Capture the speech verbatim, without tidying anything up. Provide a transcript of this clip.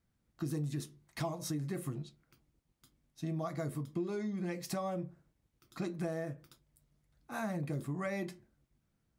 because then you just can't see the difference. So you might go for blue the next time, click there, and go for red,